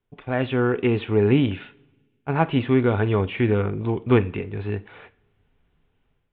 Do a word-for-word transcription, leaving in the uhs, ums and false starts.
pleasure is relief。那他提出一个很有趣的论论点，就是